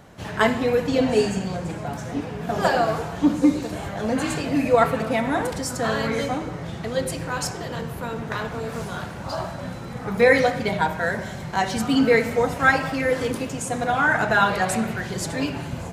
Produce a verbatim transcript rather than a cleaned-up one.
I'm here with the amazing Lindsay Crosby. Hello. Hello. And Lindsay, state who you are for the camera, just to where you're from. I'm Lindsay Crossman, and I'm from Brattleboro, Vermont. We're very lucky to have her. Uh, she's being very forthright here at the N K T seminar about uh, some of her history.